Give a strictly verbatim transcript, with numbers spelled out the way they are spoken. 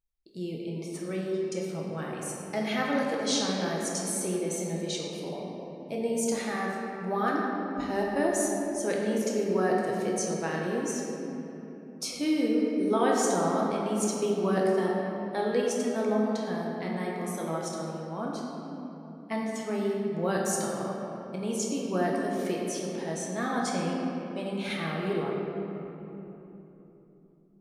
you in three different ways. And have a look at the show notes to see this in a visual form. It needs to have one, purpose, so it needs to be work that fits your values. Two, lifestyle, it needs to be work that, at least in the long term, enables the lifestyle you want. And three, work style, it needs to be work that fits your personality, meaning how you like